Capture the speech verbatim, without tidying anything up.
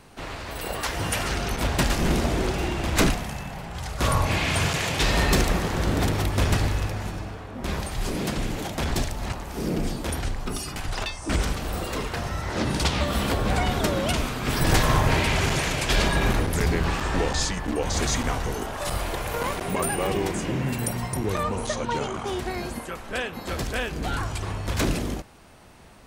Asesinado. Mandaron un enemigo al más allá. Defend, defend.